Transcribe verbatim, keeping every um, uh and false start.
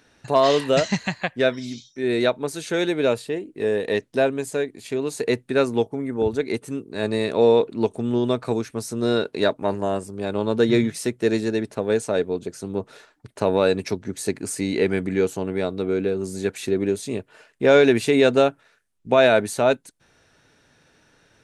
Pahalı da. Ya bir- e, yapması şöyle biraz şey. e, Etler mesela şey olursa et biraz lokum gibi olacak. Etin yani o lokumluğuna kavuşmasını yapman lazım. Yani ona da Hı ya hı. yüksek derecede bir tavaya sahip olacaksın. Bu tava yani çok yüksek ısıyı emebiliyor, sonra bir anda böyle hızlıca pişirebiliyorsun ya. Ya öyle bir şey ya da bayağı bir saat